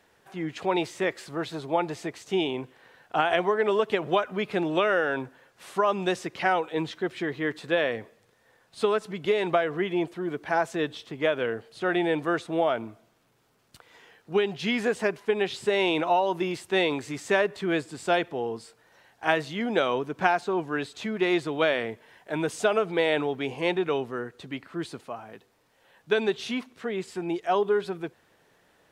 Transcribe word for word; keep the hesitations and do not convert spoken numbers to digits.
Matthew twenty-six, verses one to sixteen, uh, and we're going to look at what we can learn from this account in Scripture here today. So let's begin by reading through the passage together, starting in verse one. When Jesus had finished saying all these things, he said to his disciples, "As you know, the Passover is two days away, and the Son of Man will be handed over to be crucified." Then the chief priests and the elders of the